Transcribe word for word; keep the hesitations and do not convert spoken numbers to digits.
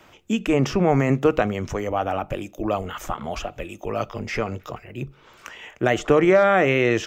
y que en su momento también fue llevada a la película, una famosa película con Sean Connery. La historia es